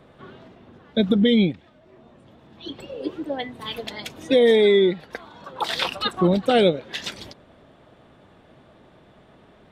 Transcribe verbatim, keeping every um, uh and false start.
at the bean. We can go inside of it. Yay! Let's go inside of it.